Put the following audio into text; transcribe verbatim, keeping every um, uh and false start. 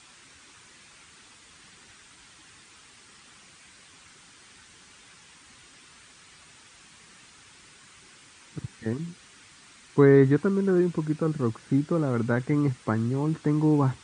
Ok. Pues yo también le doy un poquito al rockcito, la verdad que en español tengo bastante